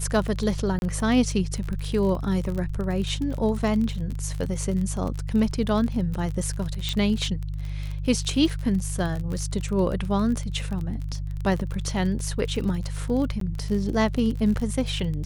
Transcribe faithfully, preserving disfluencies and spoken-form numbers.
discovered little anxiety to procure either reparation or vengeance for this insult committed on him by the Scottish nation. His chief concern was to draw advantage from it, by the pretence which it might afford him to levy impositions